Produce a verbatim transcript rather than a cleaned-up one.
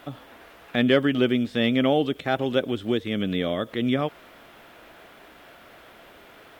and every living thing, and all the cattle that was with him in the ark, and Yahweh